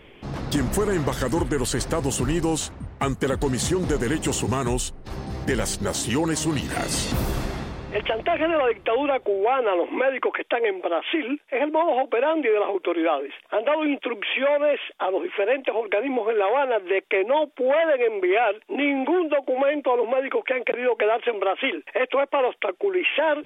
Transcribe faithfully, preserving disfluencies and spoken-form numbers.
quien fuera embajador de los Estados Unidos ante la Comisión de Derechos Humanos de las Naciones Unidas. El chantaje de la dictadura cubana a los médicos que están en Brasil es el modus operandi de las autoridades. Han dado instrucciones a los diferentes organismos en La Habana de que no pueden enviar ningún documento a los médicos que han querido quedarse en Brasil. Esto es para obstaculizar